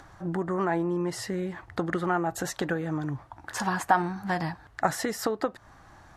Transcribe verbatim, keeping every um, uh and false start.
Budu na jiný misi, to budu znamená na cestě do Jemenu. Co vás tam vede? Asi jsou to